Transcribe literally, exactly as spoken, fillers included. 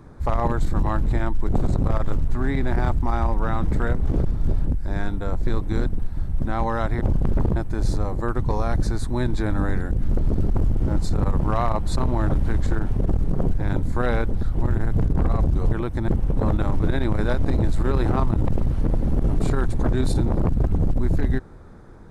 hours from our camp, which was about a three and a half mile round trip, and uh, feel good. Now we're out here at this uh, vertical axis wind generator. That's uh, Rob somewhere in the picture, and Fred. Where the heck did Rob go? You're looking at, don't know, but anyway, that thing is really humming. I'm sure it's producing. We figured